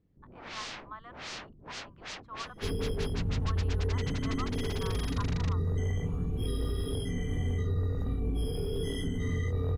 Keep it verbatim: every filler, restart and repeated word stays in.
എന്നാൽ മലർച്ചി അല്ലെങ്കിൽ ചോളപ്പുരി പോലെയുള്ള ദ്രവം എന്നാണ് അർത്ഥമാക്കുന്നത്.